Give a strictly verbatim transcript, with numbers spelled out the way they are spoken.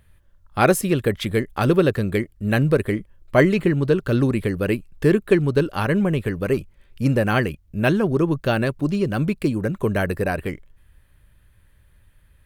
அரசியல் கட்சிகள், அலுவலகங்கள், நண்பர்கள், பள்ளிகள் முதல் கல்லூரிகள் வரை, தெருக்கள் முதல் அரண்மனைகள் வரை இந்த நாளை நல்ல உறவுக்கான புதிய நம்பிக்கையுடன் கொண்டாடுகிறார்கள்.